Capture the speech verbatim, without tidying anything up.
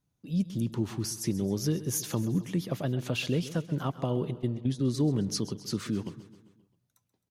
Lipofuszinose ist vermutlich auf einen verschlechterten Abbau in den Lysosomen zurückzuführen.